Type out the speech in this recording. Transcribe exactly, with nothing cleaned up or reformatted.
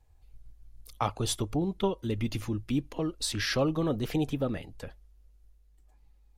A questo punto le Beautiful People si sciolgono definitivamente.